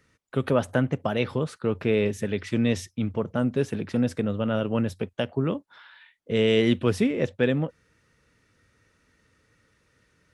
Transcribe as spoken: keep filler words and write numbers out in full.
creo que bastante parejos, creo que selecciones importantes, selecciones que nos van a dar buen espectáculo. Eh, y pues sí, esperemos,